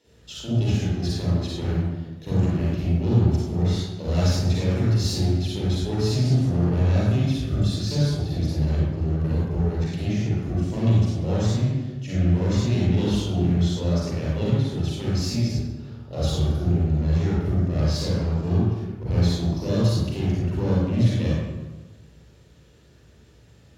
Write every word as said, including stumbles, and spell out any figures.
School district this coming spring. COVID nineteen will, of course, the last ditch effort to save the spring sports season for Riverhead athletes proved successful Tuesday night when the Riverhead Board of Education approved funding for varsity, junior varsity, and middle school interscholastic athletics for the spring season, also including the measure approved by a seven oh vote for high school clubs and K through twelve music acts.